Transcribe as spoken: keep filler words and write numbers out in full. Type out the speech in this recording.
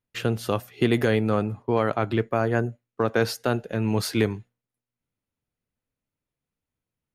of Hiligaynon who are Aglipayan, Protestant and Muslim.